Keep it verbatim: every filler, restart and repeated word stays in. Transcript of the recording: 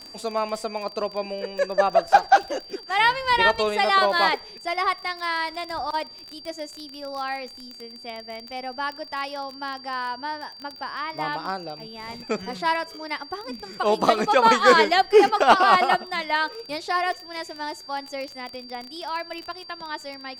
sumama sa mga tropa mong nababagsak. Maraming maraming salamat sa lahat ng uh, nanood dito sa Civil War Season seven. Pero bago tayo mag, uh, ma magpaalam, mamaalam. Ayan, uh, shoutouts muna. Ang pangit ng pakinggan, oh, mamaalam, kaya magpaalam na lang. Yan, shoutouts muna sa mga sponsors natin dyan. D R, maripakita mo nga, Sir Mike,